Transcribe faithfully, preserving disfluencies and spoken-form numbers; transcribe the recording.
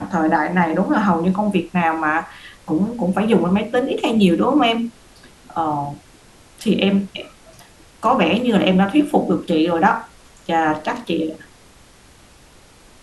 thời đại này đúng là hầu như công việc nào mà cũng cũng phải dùng đến máy tính ít hay nhiều, đúng không em? Ờ, thì em có vẻ như là em đã thuyết phục được chị rồi đó, và chắc chị